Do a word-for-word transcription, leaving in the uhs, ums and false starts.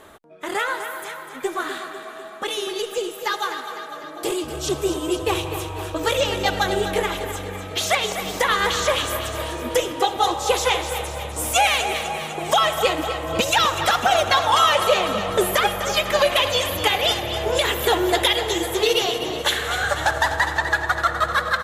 Раз, два, прилети, сова. Три, четыре, пять, время поиграть. Шесть, да, шесть, дыбом волчья шерсть. Семь, восемь, бьем копытом озимь. Зайчик, выходи скорей, мясом накорми зверей.